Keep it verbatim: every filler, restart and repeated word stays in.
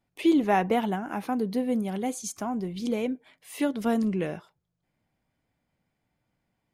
Puis il va à Berlin afin de devenir l'assistant de Wilhelm Furtwängler.